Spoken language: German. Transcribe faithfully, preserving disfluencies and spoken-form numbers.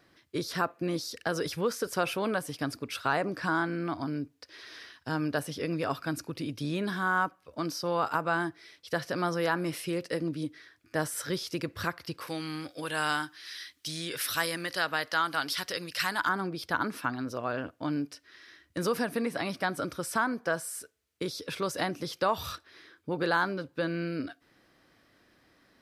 Ich habe nicht, also ich wusste zwar schon, dass ich ganz gut schreiben kann und ähm, dass ich irgendwie auch ganz gute Ideen habe und so, aber ich dachte immer so, ja, mir fehlt irgendwie das richtige Praktikum oder die freie Mitarbeit da und da. Und ich hatte irgendwie keine Ahnung, wie ich da anfangen soll. Und insofern finde ich es eigentlich ganz interessant, dass ich schlussendlich doch wo gelandet bin,